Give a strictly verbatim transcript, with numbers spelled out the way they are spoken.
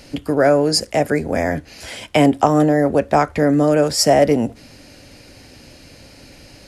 grows everywhere, and honor what Doctor Emoto said in